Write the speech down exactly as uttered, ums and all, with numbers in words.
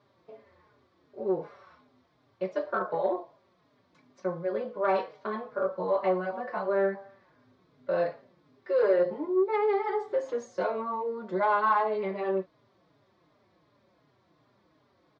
Ooh, it's a purple. It's a really bright, fun purple. I love the color, but goodness, this is so dry, and I'm